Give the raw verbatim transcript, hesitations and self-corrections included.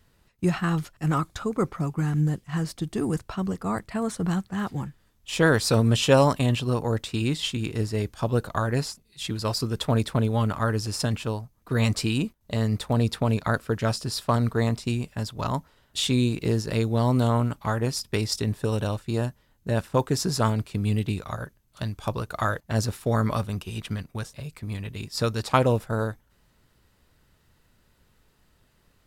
You have an October program that has to do with public art. Tell us about that one. Sure. So Michelle Angela Ortiz, she is a public artist. She was also the twenty twenty-one Art is Essential grantee and twenty twenty Art for Justice Fund grantee as well. She is a well-known artist based in Philadelphia that focuses on community art and public art as a form of engagement with a community. So the title of her